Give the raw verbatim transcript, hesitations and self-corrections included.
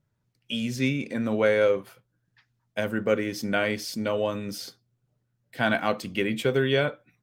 easy in the way of everybody's nice, no one's kinda out to get each other yet.